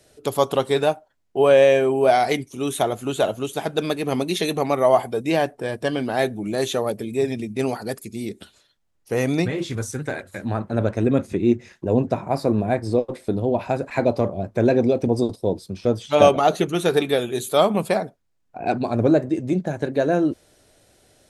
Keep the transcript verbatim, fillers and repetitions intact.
فتره كده و- واعين فلوس على فلوس على فلوس لحد ما اجيبها، ما اجيش اجيبها مره واحده، دي هت- هتعمل معايا جلاشه وهتلجاني للدين وحاجات كتير. فاهمني؟ ماشي، بس انت ما انا بكلمك في ايه؟ لو انت حصل معاك ظرف اللي هو ح- حاجه طارئه، الثلاجه دلوقتي باظت خالص مش راضيه اه، تشتغل. معكش فلوس هتلجأ للقسط، اه ما فعلا. ما انا بقول لك دي, دي انت هترجع لها